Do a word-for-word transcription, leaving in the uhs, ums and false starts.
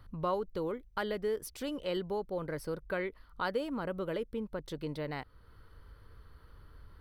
Bow தோள் அல்லது string elbow போன்ற சொற்கள் அதே மரபுகளைப் பின்பற்றுகின்றன.